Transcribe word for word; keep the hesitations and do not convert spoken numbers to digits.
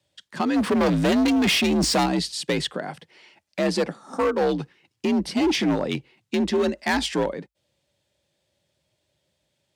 coming from a vending machine-sized spacecraft as it hurtled intentionally into an asteroid.